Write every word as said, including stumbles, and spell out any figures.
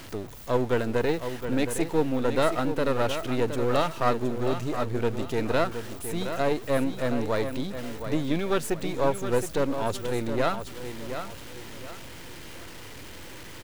ಅವುಗಳೆಂದರೆ ಮೆಕ್ಸಿಕೋ ಮೂಲದ ಅಂತಾರಾಷ್ಟ್ರೀಯ ಜೋಳ ಹಾಗೂ ಗೋಧಿ ಅಭಿವೃದ್ಧಿ ಕೇಂದ್ರ CIMMYT, the university of western Australia,